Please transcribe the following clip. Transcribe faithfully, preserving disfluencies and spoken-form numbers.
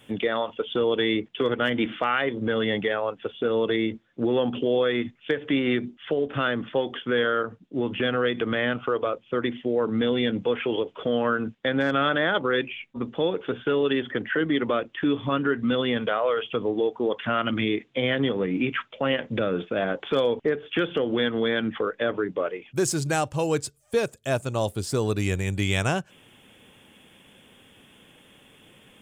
gallon facility to a ninety-five million gallon facility. We'll employ fifty full-time folks there. We'll generate demand for about thirty-four million bushels of corn. And then on average, the Poet facilities contribute about two hundred million dollars to the local economy annually. Each plant does that. So it's just a win-win for everybody. This is now Poet's fifth ethanol facility in Indiana.